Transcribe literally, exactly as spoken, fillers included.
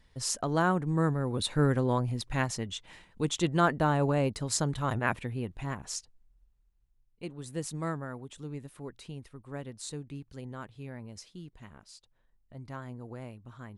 A loud murmur was heard along his passage, which did not die away till some time after he had passed. It was this murmur which Louis the Fourteenth regretted so deeply not hearing as he passed, and dying away behind